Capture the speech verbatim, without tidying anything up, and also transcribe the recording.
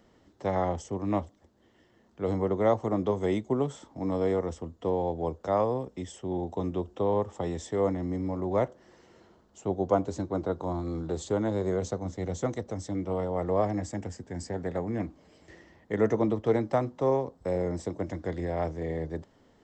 está sur-norte. Los involucrados fueron dos vehículos, uno de ellos resultó volcado y su conductor falleció en el mismo lugar. Su ocupante se encuentra con lesiones de diversa consideración que están siendo evaluadas en el Centro Asistencial de la Unión. El otro conductor, en tanto, eh, se encuentra en calidad de, de